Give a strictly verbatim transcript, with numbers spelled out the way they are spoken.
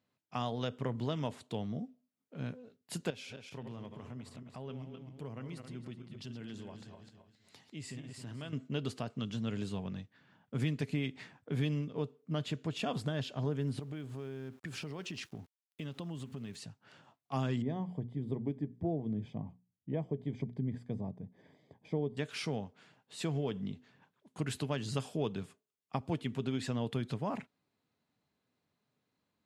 Але проблема в тому, це теж проблема програмістів, але програміст любить дженералізувати. І сегмент недостатньо дженералізований. Він такий, він от наче почав, знаєш, але він зробив півшажочечку і на тому зупинився. А я хотів зробити повний шаг. Я хотів, щоб ти міг сказати, що от якщо сьогодні користувач заходив, а потім подивився на отой товар,